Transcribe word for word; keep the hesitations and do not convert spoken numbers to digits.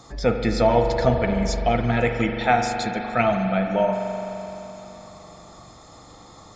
of dissolved companies automatically passed to the Crown by law.